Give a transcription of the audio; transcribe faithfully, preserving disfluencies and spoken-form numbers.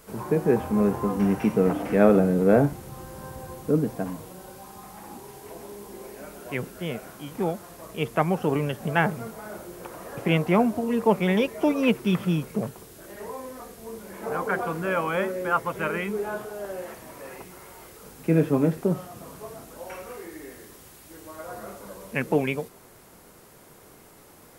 Usted es uno de esos muñequitos que habla, ¿verdad? ¿Dónde estamos? Que usted y yo estamos sobre un escenario, frente a un público selecto y exquisito. Veo cachondeo, ¿eh? Pedazo serrín. ¿Quiénes son estos? El público.